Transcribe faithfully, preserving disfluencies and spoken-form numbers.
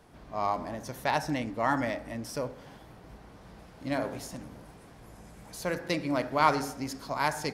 Um, and it's a fascinating garment. And so, you know, we started thinking like, wow, these, these classic